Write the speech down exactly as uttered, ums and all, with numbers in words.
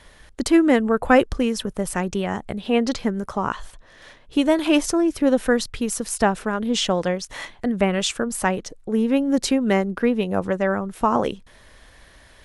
The two men were quite pleased with this idea and handed him the cloth. He then hastily threw the first piece of stuff round his shoulders and vanished from sight, leaving the two men grieving over their own folly.